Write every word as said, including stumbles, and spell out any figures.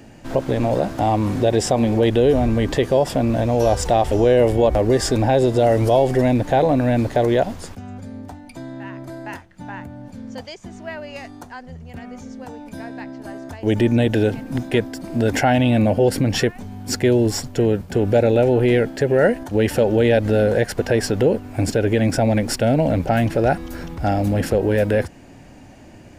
properly and all that. Um, that is something we do and we tick off, and, and all our staff are aware of what risks and hazards are involved around the cattle and around the cattle yards. Back, back, back. So this is where we, under, you know, this is where we can go back to those basics. We did need to get the training and the horsemanship skills to a, to a better level here at Tipperary. We felt we had the expertise to do it. Instead of getting someone external and paying for that, um, we felt we had the